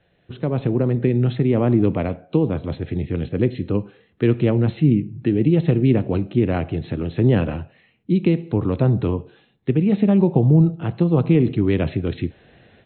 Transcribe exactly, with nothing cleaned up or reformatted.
buscaba seguramente no sería válido para todas las definiciones del éxito, pero que aún así debería servir a cualquiera a quien se lo enseñara, y que, por lo tanto, debería ser algo común a todo aquel que hubiera sido exitoso.